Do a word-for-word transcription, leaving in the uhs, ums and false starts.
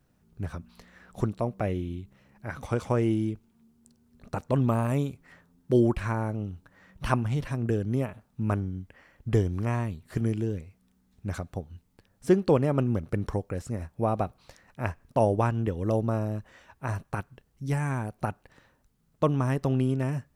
นะครับคุณต้องไปอ่ะค่อยๆตัดต้นไม้ปูทางทำให้ทางเดินเนี่ยมันเดินง่ายขึ้นเรื่อยๆนะครับผมซึ่งตัวเนี้ยมันเหมือนเป็น progress ไงว่าแบบอ่ะต่อวันเดี๋ยวเรามาอ่ะตัดหญ้าตัดต้นไม้ตรงนี้นะ